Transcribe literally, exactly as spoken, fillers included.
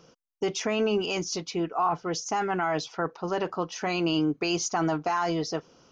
The Training Institute offers seminars for political training based on the values of